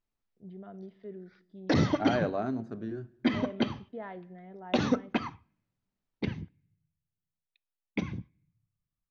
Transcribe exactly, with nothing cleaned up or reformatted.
de mamíferos que. Ah, é lá? Não sabia. É, marsupiais, né? Lá é mais